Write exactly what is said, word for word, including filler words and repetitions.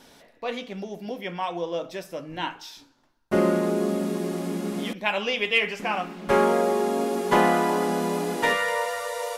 But he can move move your mouth wheel up just a notch. You can kind of leave it there, just kind of.